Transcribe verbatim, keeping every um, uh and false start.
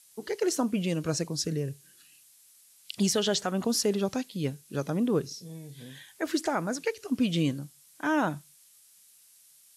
O que é que eles estão pedindo para ser conselheira? Isso eu já estava em conselho de autarquia. Já estava em dois. Uhum. Eu fiz, tá, mas o que é que estão pedindo? Ah,